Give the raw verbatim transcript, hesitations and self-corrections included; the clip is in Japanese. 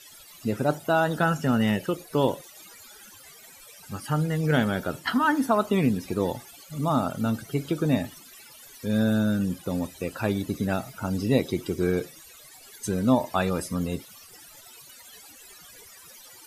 で、フラッターに関してはね、ちょっと、まあさんねんぐらい前からたまに触ってみるんですけど、まあなんか結局ね、うーんと思って懐疑的な感じで結局普通の iOS のネ